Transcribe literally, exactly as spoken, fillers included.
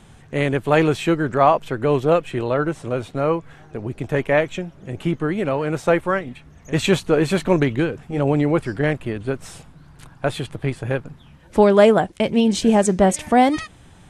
And if Layla's sugar drops or goes up, she'll alert us and let us know that we can take action and keep her, you know, in a safe range. It's just, uh, it's just going to be good. You know, when you're with your grandkids, that's, that's just a piece of heaven. For Layla, it means she has a best friend